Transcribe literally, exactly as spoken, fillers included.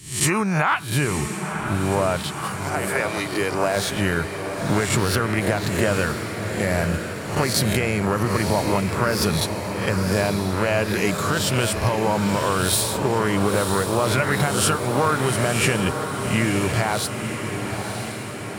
do not do what my family did last year, which was everybody got together and played some game where everybody bought one present and then read a Christmas poem or a story, whatever it was. And every time a certain word was mentioned, you passed